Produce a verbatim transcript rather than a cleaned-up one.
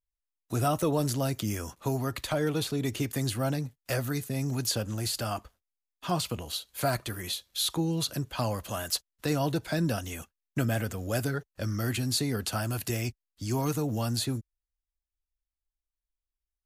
Without the ones like you, who work tirelessly to keep things running, everything would suddenly stop. Hospitals, factories, schools, and power plants, they all depend on you. No matter the weather, emergency, or time of day, you're the ones who